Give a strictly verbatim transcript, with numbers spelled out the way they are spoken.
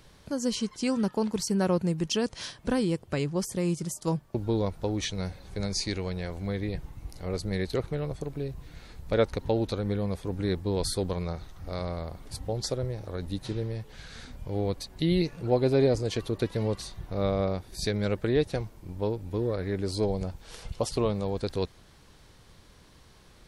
защитил на конкурсе «Народный бюджет» проект по его строительству. Было получено финансирование в мэрии в размере трех миллионов рублей. Порядка полутора миллионов рублей было собрано э, спонсорами, родителями. Вот. И благодаря, значит, вот этим вот э, всем мероприятиям был, было реализовано, построено вот это вот